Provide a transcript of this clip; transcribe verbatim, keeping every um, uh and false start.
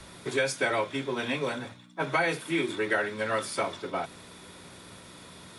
suggests that all people in England have biased views regarding the North-South divide.